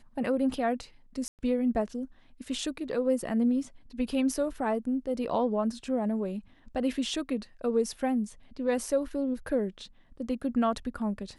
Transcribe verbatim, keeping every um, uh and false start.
When Odin carried the spear in battle, if he shook it over his enemies, they became so frightened that they all wanted to run away. But if he shook it over his friends, they were so filled with courage that they could not be conquered.